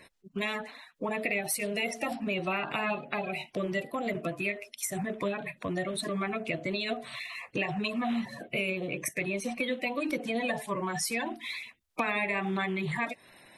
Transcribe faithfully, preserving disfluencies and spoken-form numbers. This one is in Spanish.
Una, una creación de estas me va a, a responder con la empatía que quizás me pueda responder un ser humano que ha tenido las mismas eh, experiencias que yo tengo y que tiene la formación para manejar